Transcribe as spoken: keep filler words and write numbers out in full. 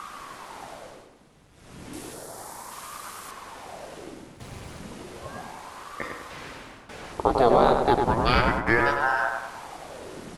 ก็จะว่าแต่ผลงาน